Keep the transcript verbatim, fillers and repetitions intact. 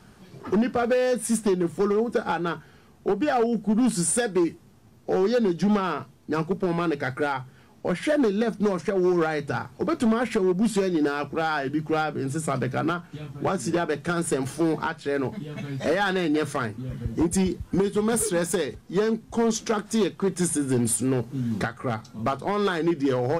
onipa be sister ne follow uta ana obi a wo kurusu sebe o ye ne juma nyankopon ma ne kakra o hwe ne left no hwe wo right a obetuma hwe wo busu ani na akra ebi kra nsesa beka na wasi dia be cancer fun a kire no e ya na enye fine nti mezo me stress e yen constructive criticisms no kakra but online ni de o